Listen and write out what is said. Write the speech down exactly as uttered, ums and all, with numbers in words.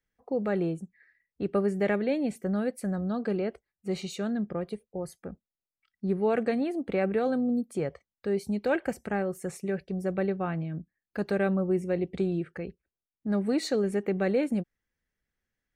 легкую болезнь и по выздоровлении становится на много лет защищенным против оспы. Его организм приобрел иммунитет, то есть не только справился с легким заболеванием, которое мы вызвали прививкой, но вышел из этой болезни